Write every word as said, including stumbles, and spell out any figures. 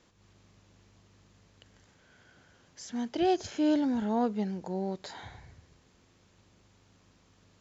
смотреть фильм робин гуд